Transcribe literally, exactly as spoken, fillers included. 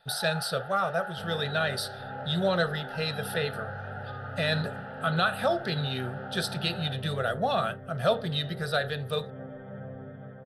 sense of, wow, that was really nice. You want to repay the favor. And I'm not helping you just to get you to do what I want. I'm helping you because I've invoked